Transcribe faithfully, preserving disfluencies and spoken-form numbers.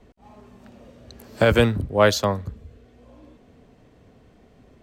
Evan Wysong.